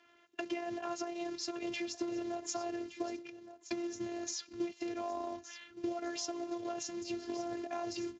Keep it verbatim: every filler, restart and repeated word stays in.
Again, as I am so interested in that side of, like, business with it all, what are some of the lessons you've learned as you've